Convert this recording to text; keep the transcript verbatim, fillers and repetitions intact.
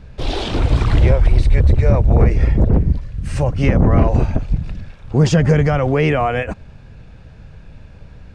Yep, he's good to go, boy. Fuck yeah, bro. Wish I could have got a weight on it.